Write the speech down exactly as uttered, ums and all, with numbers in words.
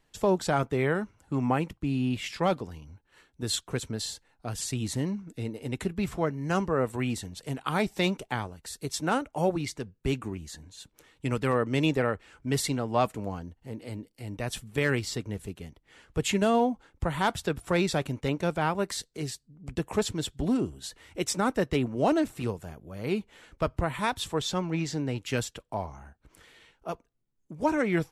Folks out there who might be struggling this Christmas uh, season, and, and it could be for a number of reasons. And I think, Alex, it's not always the big reasons. You know, there are many that are missing a loved one, and, and, and that's very significant. But you know, perhaps the phrase I can think of, Alex, is the Christmas blues. It's not that they want to feel that way, but perhaps for some reason they just are. Uh, what are your